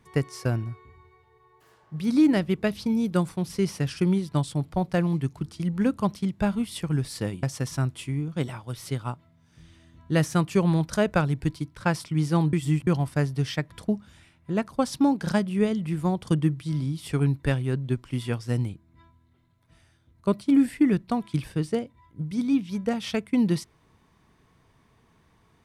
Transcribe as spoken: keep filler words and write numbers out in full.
Stetson. Billy n'avait pas fini d'enfoncer sa chemise dans son pantalon de coutil bleu quand il parut sur le seuil. À sa ceinture et la resserra. La ceinture montrait, par les petites traces luisantes d'usure en face de chaque trou, l'accroissement graduel du ventre de Billy sur une période de plusieurs années. Quand il eut vu le temps qu'il faisait, Billy vida chacune de ses